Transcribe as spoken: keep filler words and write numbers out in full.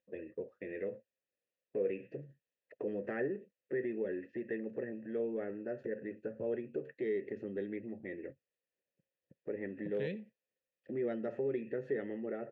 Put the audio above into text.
tengo género favorito como tal, pero igual sí tengo, por ejemplo, bandas y artistas favoritos que, que son del mismo género. Por Ok. ejemplo, mi banda favorita se llama Morat